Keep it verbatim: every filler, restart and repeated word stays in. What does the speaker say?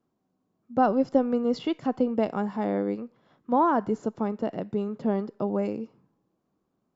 but with the ministry cutting back on hiring more are disappointed at being turned away